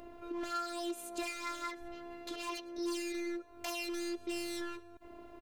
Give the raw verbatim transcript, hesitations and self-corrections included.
My staff, get you anything?